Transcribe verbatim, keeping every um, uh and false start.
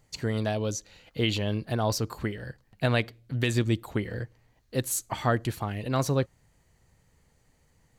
screen that was Asian and also queer and like visibly queer. It's hard to find. And also like